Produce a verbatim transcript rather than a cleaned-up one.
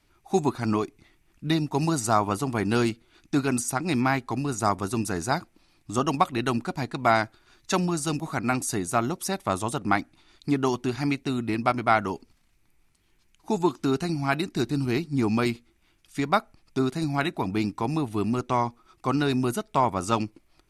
Khu vực Hà Nội, đêm có mưa rào và dông vài nơi, từ gần sáng ngày mai có mưa rào và dông rải rác, gió Đông Bắc đến Đông cấp hai, cấp ba. Trong mưa dông có khả năng xảy ra lốc sét và gió giật mạnh, nhiệt độ từ hai mươi tư đến ba mươi ba độ. Khu vực từ Thanh Hóa đến Thừa Thiên Huế nhiều mây, phía Bắc từ Thanh Hóa đến Quảng Bình có mưa vừa mưa to, có nơi mưa rất to và dông.